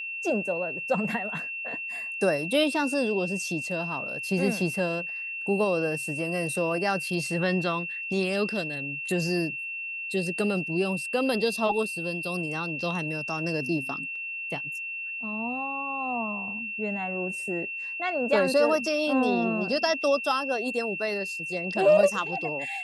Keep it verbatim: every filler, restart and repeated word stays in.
竞走的状态嘛。对，就是像是如果是骑车好了，其实骑车、嗯、Google 的时间跟你说要骑十分钟，你也有可能就是就是根本不用，根本就超过十分钟，你然后你都还没有到那个地方，这样子。哦，原来如此。那你这样子，对，所以会建议你、嗯、你就再多抓个 一点五 倍的时间，可能会差不多。